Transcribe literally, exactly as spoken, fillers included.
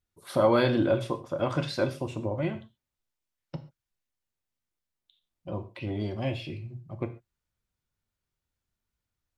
في أوائل الألف، في آخر ألف وسبعمية. أوكي ماشي. أنا كنت